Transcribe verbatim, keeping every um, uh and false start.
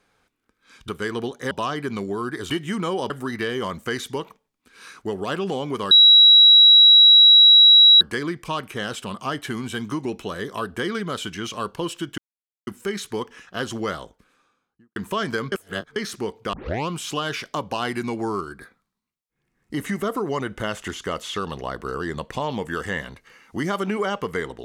Available Abide in the Word is Did You Know every day on Facebook? Well, right along with our daily podcast on iTunes and Google Play, our daily messages are posted to Facebook as well. You can find them at facebook.com slash abide in the word. If you've ever wanted Pastor Scott's sermon library in the palm of your hand, we have a new app available.